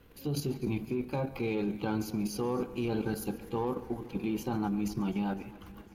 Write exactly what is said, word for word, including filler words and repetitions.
Esto significa que el transmisor y el receptor utilizan la misma llave.